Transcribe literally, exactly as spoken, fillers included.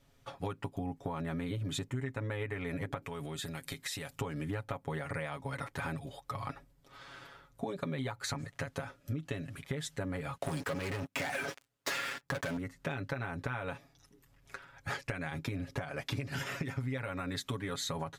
voittokulkuaan ja me ihmiset yritämme edelleen epätoivoisena keksiä toimivia tapoja reagoida tähän uhkaan. Kuinka me jaksamme tätä, miten me kestämme ja kuinka meidän käy? Tätä mietitään tänään täällä, tänäänkin täälläkin ja vieraanani studiossa ovat